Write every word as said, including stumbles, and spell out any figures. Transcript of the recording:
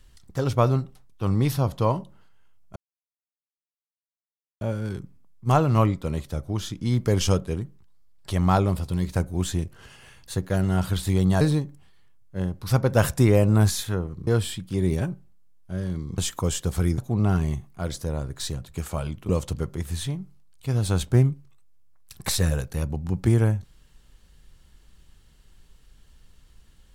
τέλος πάντων τον μύθο αυτό ε, μάλλον όλοι τον έχετε ακούσει ή οι περισσότεροι, και μάλλον θα τον έχετε ακούσει σε κάνα χριστουγεννιάζι ε, που θα πεταχτεί ένας έως η κυρία ε, θα σηκώσει το φρύδι, κουνάει αριστερά δεξιά το κεφάλι του, αυτοπεποίθηση, και θα σας πει ξέρετε από πού πήρε